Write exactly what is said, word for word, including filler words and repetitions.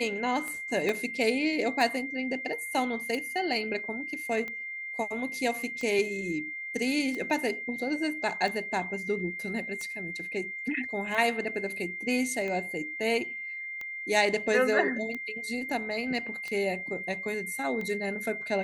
nossa, eu fiquei, eu quase entrei em depressão, não sei se você lembra como que foi, como que eu fiquei triste, eu passei por todas as eta- as etapas do luto, né, praticamente. Eu fiquei com raiva, depois eu fiquei triste, aí eu aceitei, e aí depois eu, eu entendi também, né, porque é, co- é coisa de saúde, né, não foi porque ela